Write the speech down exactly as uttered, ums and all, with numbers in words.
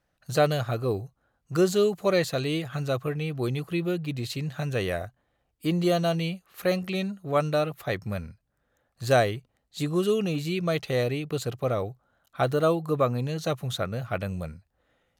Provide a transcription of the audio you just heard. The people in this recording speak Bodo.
जानो हागौ गोजौ फरायसालि हानजाफोरनि बयनिख्रुयबो गिदिरसिन हानजाया इन्डियानानि फ्रेंकलिन वंडार फाइभमोन, जाय जिगुजौ नैजि मायथाइयारि बोसोरफोराव हादोराव गोबाङैनो जाफुंसारनो हादोंमोन।